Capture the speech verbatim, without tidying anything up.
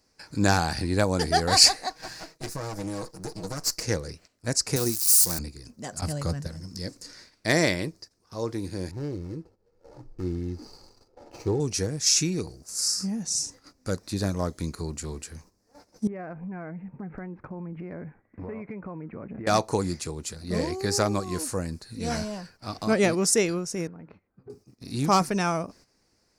Nah, you don't want to hear it. If I have an L, well, that's Kelly. That's Kelly Flanagan. That's I've Kelly got Flanagan. That. Yep. And holding her hand is Georgia Shields. Yes. But you don't like being called Georgia. Yeah, no. My friends call me Gio. So you can call me Georgia. Yeah, I'll call you Georgia. Yeah, because I'm not your friend. Yeah, yeah. yeah. Uh, not yet. We'll see. We'll see in like you, half an hour